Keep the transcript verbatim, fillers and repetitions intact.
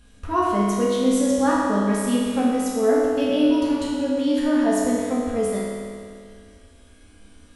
Profits which Missus Blackwell received from this work enabled her to relieve her husband from prison.